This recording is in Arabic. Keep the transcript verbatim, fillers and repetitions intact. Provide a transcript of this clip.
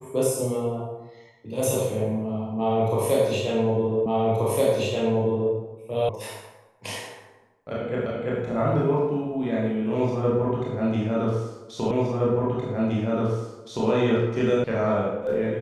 بس ما للأسف يعني ما ما اتوفّقتش يعني الموضوع ده، ما اتوفّقتش يعني الموضوع ده، ف آآ ك ك كان عندي برضه يعني من وأنا صغير برضه كان عندي هدف ص وأنا صغير برضه كان عندي هدف صغير كده كان ع يعني